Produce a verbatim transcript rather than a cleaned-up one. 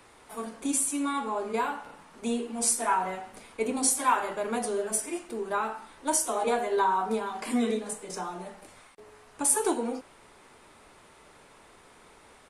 fortissima voglia di mostrare e di mostrare per mezzo della scrittura la storia della mia cagnolina speciale. Passato comunque